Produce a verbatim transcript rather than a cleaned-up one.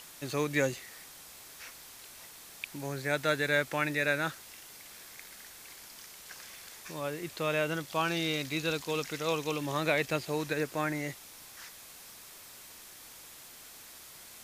Saudi आज बहुत ज़्यादा जरा है पानी जरा है ना इतों वाले पानी डीजल को पेट्रोल को महंगा इतना सऊदी पानी है।